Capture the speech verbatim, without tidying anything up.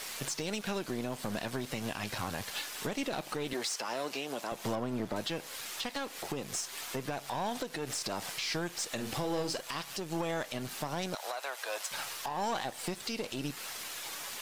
It's Danny Pellegrino from Everything Iconic. Ready to upgrade your style game without blowing your budget? Check out Quince. They've got all the good stuff, shirts and polos, activewear, and fine leather goods, all at fifty to eighty